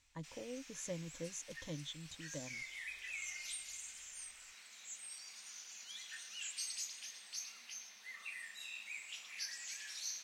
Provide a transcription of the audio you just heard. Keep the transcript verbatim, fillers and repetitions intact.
I call the Senator's attention to them.